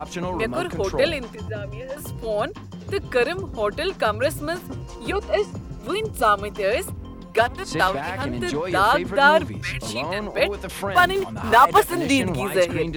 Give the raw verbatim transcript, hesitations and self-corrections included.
مےٚ کوٚر ہوٹل انتظامیہ ہس فون تہٕ کٔرٕم ہوٹل کمرس منٛز یوٚت أسۍ وٕنۍ ژامٕتۍ ٲسۍ گندٕ توہن تہٕ داغدار بیڈ شیٹن پٮ۪ٹھ پنٕنۍ ناپسندیدگی ظٲہر۔